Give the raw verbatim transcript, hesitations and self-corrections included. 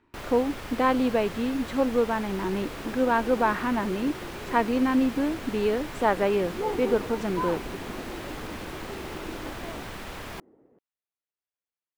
खौ दालि बायदि झलबो बानायनानै गोबा गोबा हानानै साग्लिनानैबो बेयो जाजायो बेदरफोरजोंबो।